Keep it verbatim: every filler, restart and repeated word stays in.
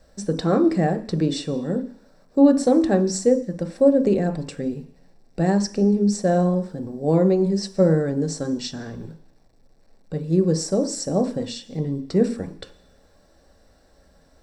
The tomcat, to be sure, who would sometimes sit at the foot of the apple tree, basking himself and warming his fur in the sunshine. But he was so selfish and indifferent.